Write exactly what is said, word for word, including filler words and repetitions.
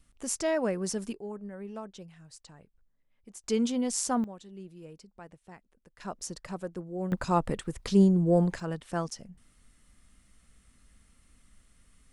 The stairway was of the ordinary lodging-house type, its dinginess somewhat alleviated by the fact that the cups had covered the worn carpet with clean, warm-coloured felting.